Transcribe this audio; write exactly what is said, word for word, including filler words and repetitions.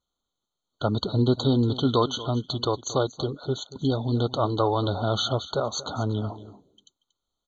Damit endete in Mitteldeutschland die dort seit dem elften Jahrhundert andauernde Herrschaft der Askanier.